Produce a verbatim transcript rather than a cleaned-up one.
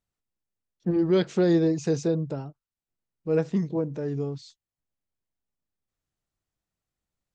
El Black Friday sesenta vale cincuenta y dos.